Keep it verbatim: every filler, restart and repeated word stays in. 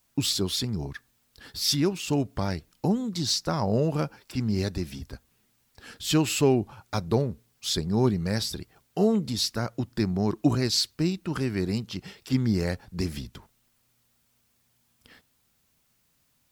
o seu senhor. Se eu sou o pai, onde está a honra que me é devida? Se eu sou Adão, senhor e mestre, onde está o temor, o respeito reverente que me é devido?